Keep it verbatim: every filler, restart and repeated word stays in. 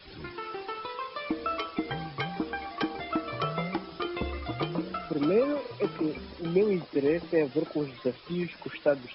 Primeiro é que o meu interesse é ver com os desafios que o Estado